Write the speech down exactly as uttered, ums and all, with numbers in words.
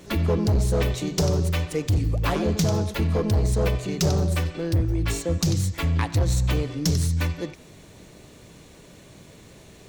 pick up my salty dance. They give I a chance, pick up my salty dance. The lyrics so crisp, I just can't miss the